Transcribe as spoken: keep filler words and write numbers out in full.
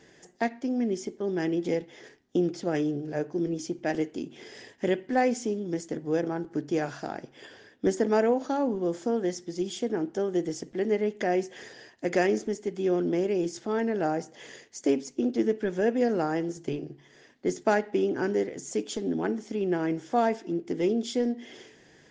Acting Municipal Manager in Tshwa Hing Local Municipality, replacing Mister Boerman Putiagai. Mister Maroga, who will fill this position until the disciplinary case against Mister Dion Mere is finalized, steps into the proverbial lion's den. Despite being under Section one three nine five intervention,